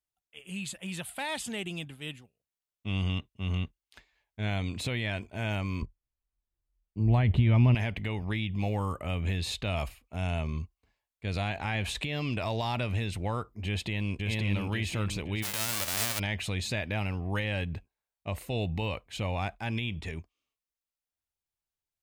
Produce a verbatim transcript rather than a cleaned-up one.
he's he's a fascinating individual. Mm-hmm. Mm-hmm. Um. So yeah. Um. Like you, I'm gonna have to go read more of his stuff. Um. Because I I've skimmed a lot of his work just in just in, in the research that we've done, but I haven't actually sat down and read a full book. So I I need to.